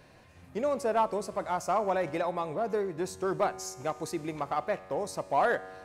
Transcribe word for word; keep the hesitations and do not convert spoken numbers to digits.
Hinuon sa dato sa Pag-asa walay gilaumang weather disturbance nga posibleng makaapekto sa P A R